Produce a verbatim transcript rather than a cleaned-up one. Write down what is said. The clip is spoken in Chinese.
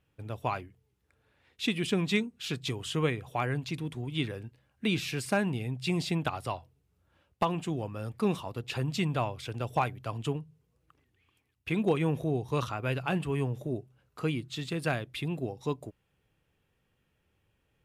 人的话语。戏剧圣经是九十位华人基督徒艺人历时三年精心打造，帮助我们更好地沉浸到神的话语当中。苹果用户和海外的安卓用户可以直接在苹果和谷